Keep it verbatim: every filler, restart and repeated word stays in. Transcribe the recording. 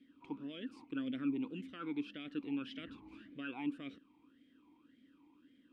Truppholz, genau, da haben wir eine Umfrage gestartet in der Stadt, weil einfach